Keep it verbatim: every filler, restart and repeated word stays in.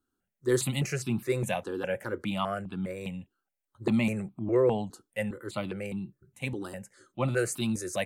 there's some interesting things out there that are kind of beyond the main the main world and or sorry the main tablelands. One of those things is like